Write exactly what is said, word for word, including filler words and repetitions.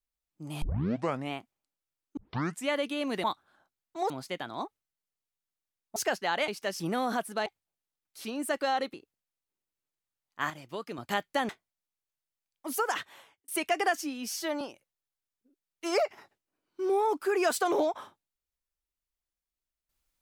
ねえねえ、徹夜でゲームでももしもしてたの？もしかしてあれしたし昨日発売新作 アールピー、 あれ僕も買ったんだ。そうだ、せっかくだし一緒に。え、もうクリアしたの？